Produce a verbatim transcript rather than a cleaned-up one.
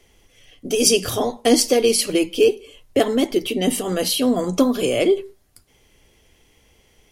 Des écrans installés sur les quais permettent une information en temps réel.